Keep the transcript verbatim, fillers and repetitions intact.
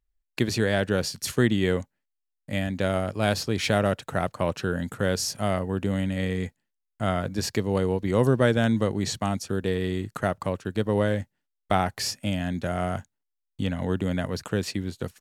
give us your address. It's free to you. And uh, lastly, shout out to Crop Culture and Chris. Uh, we're doing a, uh, this giveaway will be over by then, but we sponsored a Crop Culture giveaway box. And, uh, you know, we're doing that with Chris. He was the